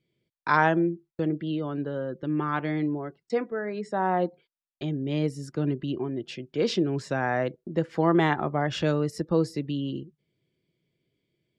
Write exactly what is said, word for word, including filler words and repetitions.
I'm going to be on the, the modern, more contemporary side, and Miz is going to be on the traditional side. The format of our show is supposed to be